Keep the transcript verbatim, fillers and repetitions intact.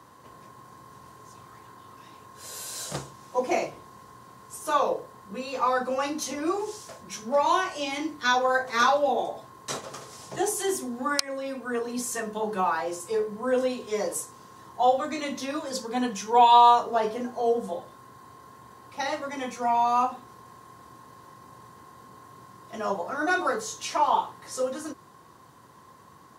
Okay, so we are going to draw in our owl. This is really, really simple, guys. It really is. All we're going to do is we're going to draw like an oval. Okay, we're going to draw an oval. And remember, it's chalk, so it doesn't...